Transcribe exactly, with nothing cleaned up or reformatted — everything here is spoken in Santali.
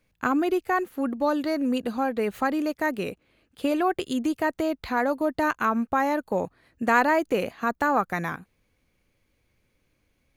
ᱟᱢᱮᱨᱤᱠᱟᱱ ᱯᱷᱩᱴᱵᱚᱞ ᱨᱮᱱ ᱢᱤᱫᱦᱚᱲ ᱨᱮᱯᱷᱟᱨᱤ ᱞᱮᱠᱟᱜᱮ ᱠᱷᱮᱞᱚᱸᱰ ᱤᱫᱤ ᱠᱟᱛᱮ ᱴᱷᱟᱲᱚᱜᱚᱴᱟ ᱟᱢᱯᱟᱭᱟᱨ ᱠᱚ ᱫᱟᱨᱟᱭ ᱛᱮ ᱦᱟᱛᱟᱣ ᱟᱠᱟᱱᱟ ᱾